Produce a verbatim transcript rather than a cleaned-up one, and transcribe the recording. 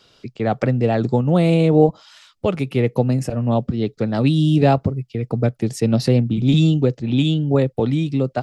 quiere aprender algo nuevo, porque quiere comenzar un nuevo proyecto en la vida, porque quiere convertirse, no sé, en bilingüe, trilingüe, políglota.